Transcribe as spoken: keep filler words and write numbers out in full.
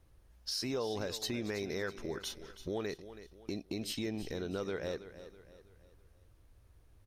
Seoul has two main airports, one at Incheon and another at